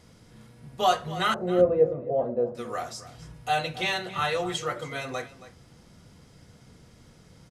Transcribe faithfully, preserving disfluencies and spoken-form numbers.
but not nearly as important as the rest. And again, I always recommend, like,